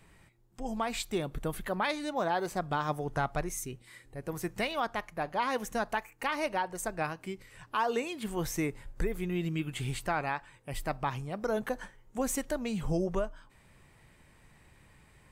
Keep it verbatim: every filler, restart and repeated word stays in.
por mais tempo. Então fica mais demorado essa barra voltar a aparecer. Tá? Então você tem o ataque da garra e você tem o ataque carregado dessa garra que, além de você prevenir o inimigo de restaurar esta barrinha branca, você também rouba